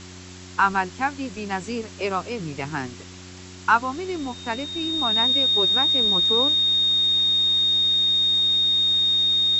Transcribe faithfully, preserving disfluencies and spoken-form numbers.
عملکردی بی‌نظیر ارائه می‌دهند. عوامل مختلفی مانند قدرت موتور،